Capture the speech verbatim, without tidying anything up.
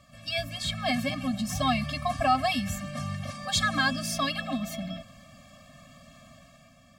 E existe um exemplo de sonho que comprova isso, o chamado sonho lúcido.